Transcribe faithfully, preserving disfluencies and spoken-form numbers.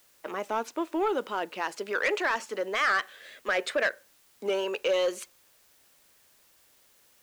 my thoughts before the podcast. If you're interested in that, my Twitter name is